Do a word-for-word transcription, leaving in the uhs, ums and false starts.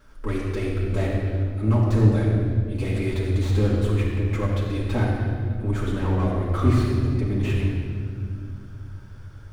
Breathe deep, then, and not till then, he gave ear to the disturbance which had interrupted the attack, and which was now rather increasing than diminishing.